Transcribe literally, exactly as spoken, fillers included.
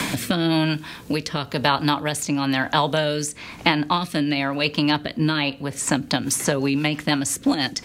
the phone. We talk about not resting on their elbows, and often they are waking up at night with symptoms, so we make them a splint.